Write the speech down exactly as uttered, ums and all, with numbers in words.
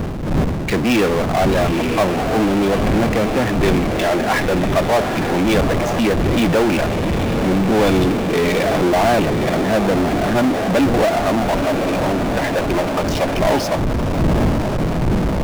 كبير على مقر أممي، وأنك تهدم يعني أحد المقرات الأممية الرئيسية في دولة من دول العالم. يعني هذا من أهم، بل هو أهم مقر الأمم المتحدة في منطقة الشرق الأوسط.